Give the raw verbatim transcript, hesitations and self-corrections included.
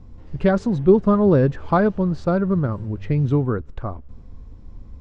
The castle is built on a ledge high up on the side of a mountain which hangs over at the top.